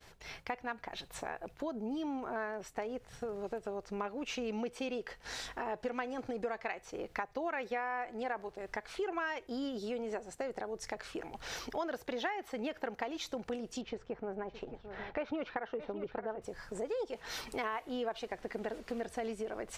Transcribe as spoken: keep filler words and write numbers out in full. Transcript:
как нам кажется. Под ним стоит вот этот вот могучий материк перманентной бюрократии, которая не работает как фирма, и ее нельзя заставить работать как фирму. Он распоряжается некоторым количеством политических назначений. Конечно, не очень хорошо, если он будет продавать их за деньги и вообще как-то коммерциализировать